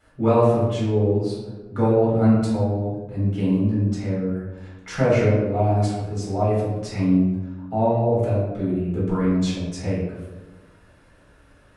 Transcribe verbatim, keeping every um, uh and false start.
Wealth of jewels, gold untold and gained in terror, treasure at last with his life obtained, all of that booty the brain shall take.